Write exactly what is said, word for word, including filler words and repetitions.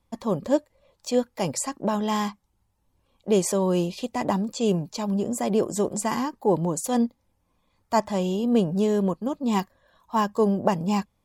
thổn thức trước cảnh sắc bao la. Để rồi khi ta đắm chìm trong những giai điệu rộn rã của mùa xuân, ta thấy mình như một nốt nhạc hòa cùng bản nhạc